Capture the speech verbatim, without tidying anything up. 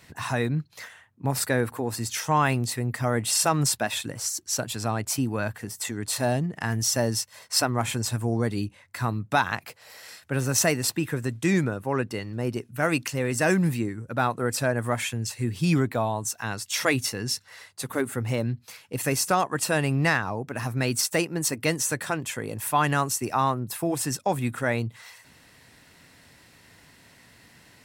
home. Moscow, of course, is trying to encourage some specialists, such as I T workers, to return, and says some Russians have already come back. But as I say, the Speaker of the Duma, Volodin, made it very clear his own view about the return of Russians who he regards as traitors. To quote from him, "If they start returning now but have made statements against the country and finance the armed forces of Ukraine,